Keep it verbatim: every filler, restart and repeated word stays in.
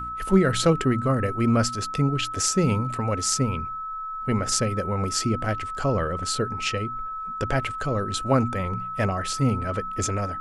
If we are so to regard it, we must distinguish the seeing from what is seen. We must say that when we see a patch of color of a certain shape, the patch of color is one thing and our seeing of it is another.